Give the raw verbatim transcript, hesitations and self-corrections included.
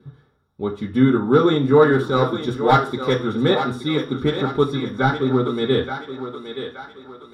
What you do to really enjoy yourself is just watch the catcher's mitt and see if the pitcher puts it exactly where the mitt is.